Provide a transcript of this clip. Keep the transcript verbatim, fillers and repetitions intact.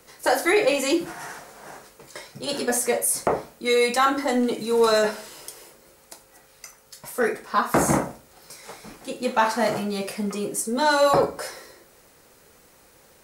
So it's very easy. You get your biscuits, you dump in your fruit puffs, get your butter and your condensed milk,